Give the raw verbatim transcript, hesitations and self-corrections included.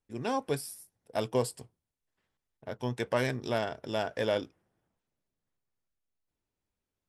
Digo, no, pues al costo, a- con que paguen la, la, el, al-